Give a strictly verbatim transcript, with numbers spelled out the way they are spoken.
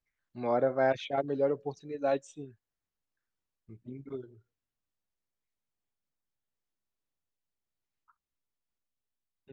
Uma hora vai achar a melhor oportunidade, sim. Não tem dúvida.